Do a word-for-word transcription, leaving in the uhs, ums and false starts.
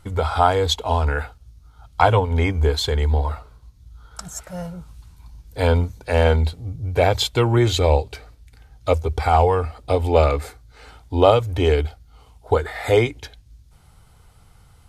the highest honor. I don't need this anymore. That's good. And and that's the result of the power of love. Love did what hate